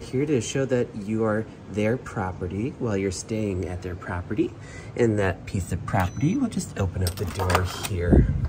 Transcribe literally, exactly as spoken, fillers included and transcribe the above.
Here to show that you are their property while you're staying at their property. And that piece of property, we'll just open up the door here.